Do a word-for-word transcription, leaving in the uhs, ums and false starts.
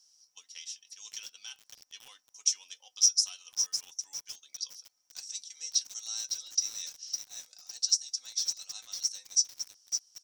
location. If you're looking at the map, it won't put you on the opposite side of the road or through a building as often. I think you mentioned reliability there. Um, I just need to make sure that I'm understanding this